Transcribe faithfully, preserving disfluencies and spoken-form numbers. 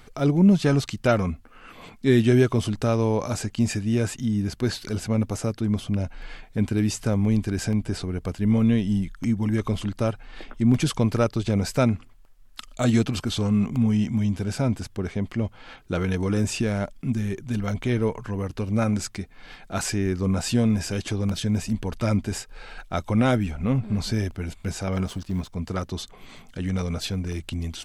Algunos ya los quitaron. Eh, yo había consultado hace quince días y después la semana pasada tuvimos una entrevista muy interesante sobre patrimonio y, y volví a consultar y muchos contratos ya no están. Hay otros que son muy muy interesantes, por ejemplo, la benevolencia de, del banquero Roberto Hernández, que hace donaciones, ha hecho donaciones importantes a Conavio, ¿no? No sé, pero pensaba en los últimos contratos, hay una donación de quinientos